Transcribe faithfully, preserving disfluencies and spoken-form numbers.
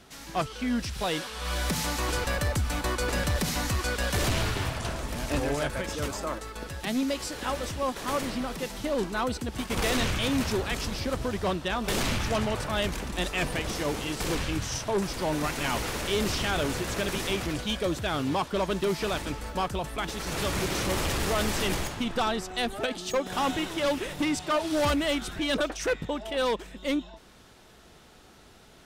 A huge plane. And there's F X Yo to start. And he makes it out as well. How does he not get killed? Now he's going to peek again, and Angel actually should have already gone down. Then he peeks one more time, and F X Yo is looking so strong right now. In shadows, it's going to be Adrian. He goes down. Markelov and Dosha left, and Markelov flashes himself with the smoke, runs in. He dies. F X Yo can't be killed. He's got one H P and a triple kill. In